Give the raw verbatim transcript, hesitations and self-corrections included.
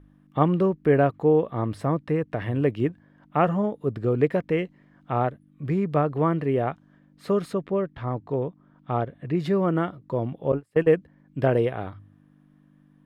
ᱟᱢ ᱫᱚ ᱯᱮᱲᱟ ᱠᱚ ᱟᱢ ᱥᱟᱣᱛᱮ ᱛᱟᱦᱮᱱ ᱞᱟᱹᱜᱤᱫ ᱟᱨᱦᱚᱸ ᱩᱫᱽᱜᱟᱹᱣ ᱞᱮᱠᱟᱛᱮ ᱟᱨ ᱵᱷᱤ ᱵᱟᱜᱽᱣᱟᱱ ᱨᱮᱭᱟᱜ ᱥᱳᱨᱥᱳᱯᱚᱨ ᱴᱷᱟᱣ ᱠᱚ ᱟᱨ ᱨᱤᱡᱷᱟᱹᱣ ᱟᱱᱟᱜ ᱠᱚᱢ ᱚᱞ ᱥᱮᱞᱮᱫ ᱫᱟᱲᱮᱭᱟᱜᱼᱟ ᱾